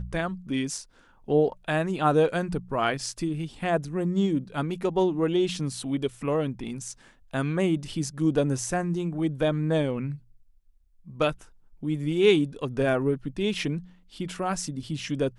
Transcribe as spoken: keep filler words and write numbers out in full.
Templis or any other enterprise till he had renewed amicable relations with the Florentines and made his good understanding with them known. But with the aid of their reputation he trusted he should at